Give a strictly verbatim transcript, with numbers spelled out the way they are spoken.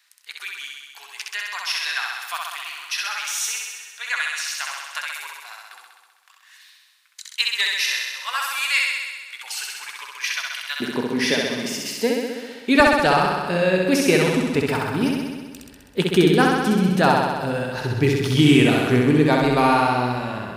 e quindi con il tempo accelerato, il fatto che lì non ce l'avesse, praticamente si stava tutta riformando e via dicendo. Alla fine vi posso dire pure il corpuscello, perché il corpuscello non esiste. In realtà eh, queste erano tutte cavie e che l'attività eh, alberghiera, cioè quelle che aveva